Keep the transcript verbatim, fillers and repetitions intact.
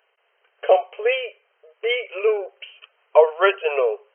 Complete Beat Loops Original.